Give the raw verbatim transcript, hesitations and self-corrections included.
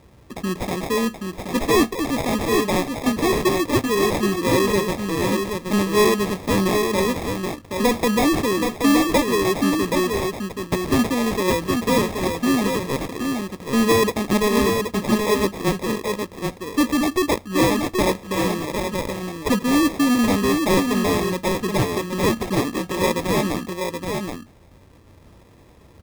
contemporary, contemporary, contemporary, contemporary situations very different and the world is a finite place that eventually, that situations would be, would be contained or dispersed or tenanted, we would, in other words, become overprotected. He predicted that widespread famine could bring human numbers back in line with the projected maximum of the world of women.